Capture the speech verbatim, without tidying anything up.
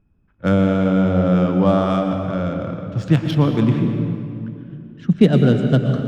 آآ وتصليح الشوائب اللي فيه. شو في أبرز دَق